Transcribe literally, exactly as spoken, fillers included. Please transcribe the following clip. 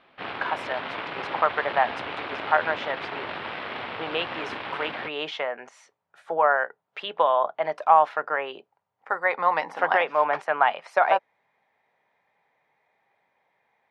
customs, we do these corporate events, we do these partnerships, we we make these great creations for people, and it's all for great for great moments in for life. great moments in life. So I